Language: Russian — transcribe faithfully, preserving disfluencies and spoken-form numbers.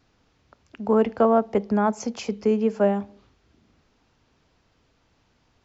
горького пятьдесят четыре в